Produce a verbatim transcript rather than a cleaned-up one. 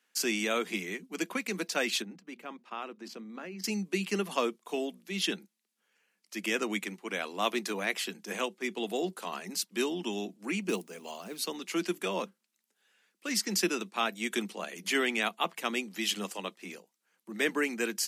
C E O here with a quick invitation to become part of this amazing beacon of hope called Vision. Together we can put our love into action to help people of all kinds build or rebuild their lives on the truth of God. Please consider the part you can play during our upcoming Vision-a-thon appeal, remembering that it's